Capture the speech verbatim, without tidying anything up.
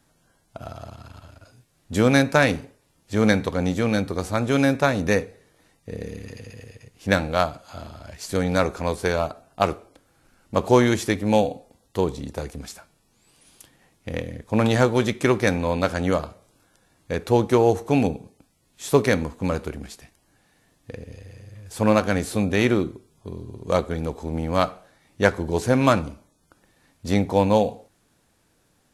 じゅうねん単位、じゅうねんとかにじゅうねんとかさんじゅうねん単位で、えー、避難が必要になる可能性がある、まあ、こういう指摘も当時いただきました。えー、このにひゃくごじゅっキロ圏の中には東京を含む首都圏も含まれておりまして、えー、その中に住んでいる我が国の国民は約ごせんまんにん、人口の